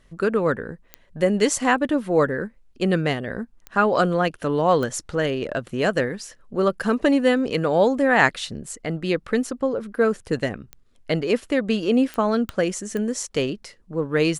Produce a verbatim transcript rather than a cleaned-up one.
good order, then this habit of order, in a manner, how unlike the lawless play of the others, will accompany them in all their actions and be a principle of growth to them, and if there be any fallen places in the state, will raise